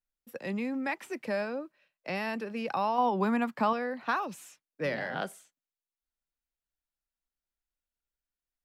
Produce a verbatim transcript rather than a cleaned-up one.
New Mexico and the all women of color house there. Yes.